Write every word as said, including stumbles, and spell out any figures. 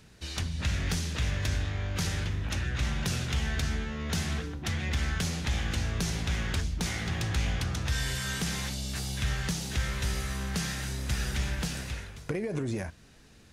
Привет, друзья!